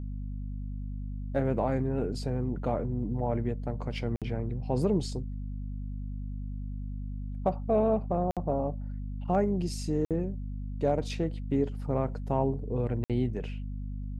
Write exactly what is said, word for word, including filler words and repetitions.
Evet, aynı senin ga- mağlubiyetten kaçamayacağın gibi. Hazır mısın? Ha ha ha ha. Hangisi gerçek bir fraktal örneğidir?